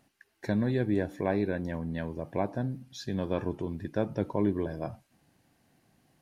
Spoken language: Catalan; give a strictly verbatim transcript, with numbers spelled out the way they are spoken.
Que no hi havia flaire nyeu-nyeu de plàtan, sinó de rotunditat de col i bleda.